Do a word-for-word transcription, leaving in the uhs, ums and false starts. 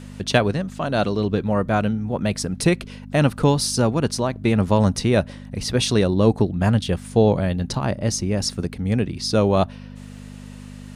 A chat with him, find out a little bit more about him, what makes him tick, and of course, uh, what it's like being a volunteer, especially a local manager for an entire S E S for the community. So, uh,